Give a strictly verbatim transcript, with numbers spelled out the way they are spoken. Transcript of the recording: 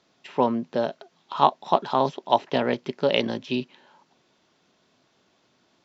from the hothouse of theoretical energy